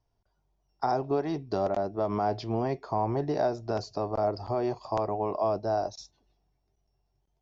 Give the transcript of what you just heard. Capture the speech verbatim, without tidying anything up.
الگوریتم دارد و مجموعه کاملی از دستاوردهای خارق العاده است.